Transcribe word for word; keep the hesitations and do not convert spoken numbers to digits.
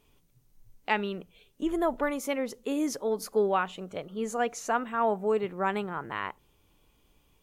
I mean, even though Bernie Sanders is old school Washington, he's like somehow avoided running on that.